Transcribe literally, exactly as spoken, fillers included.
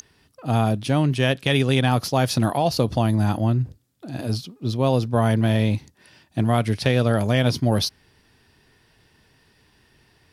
Uh, Joan Jett, Geddy Lee, and Alex Lifeson are also playing that one, as as well as Brian May and Roger Taylor, Alanis Morris.